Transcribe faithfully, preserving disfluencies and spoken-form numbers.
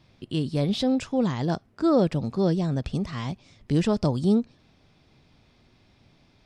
也延伸出来了各种各样的平台，比如说抖音。